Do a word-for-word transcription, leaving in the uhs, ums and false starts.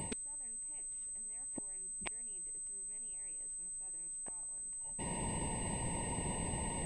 southern Picts and therefore journeyed through many areas in southern Scotland.